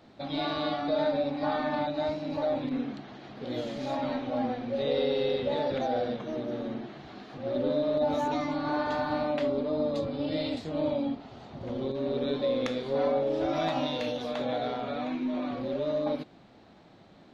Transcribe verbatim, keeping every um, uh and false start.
ज्ञानपरमानन्दं कृष्णं वन्दे जगद्गुरुं गुरुर्ब्रह्मा गुरुर्विष्णु गुरुर्देवो महेश्वरः।